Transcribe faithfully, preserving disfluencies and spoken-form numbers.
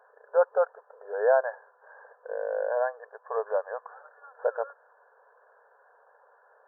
dört dörtlük gidiyor yani. E, herhangi bir problem yok. Fakat